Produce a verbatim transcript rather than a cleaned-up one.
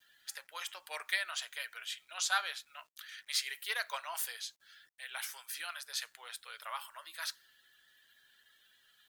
este puesto porque no sé qué, pero si no sabes, no, ni siquiera conoces eh, las funciones de ese puesto de trabajo, no digas